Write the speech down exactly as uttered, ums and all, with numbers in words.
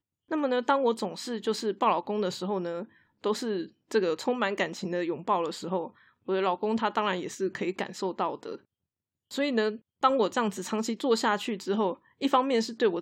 那么呢，当我总是就是抱老公的时候呢，都是这个充满感情的拥抱的时候，我的老公他当然也是可以感受到的。所以呢，当我这样子长期做下去之后，一方面是对我